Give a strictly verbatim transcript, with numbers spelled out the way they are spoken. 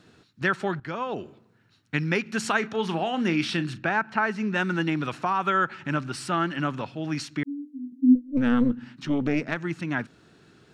Therefore, go and make disciples of all nations, baptizing them in the name of the Father and of the Son and of the Holy Spirit, them to obey everything I've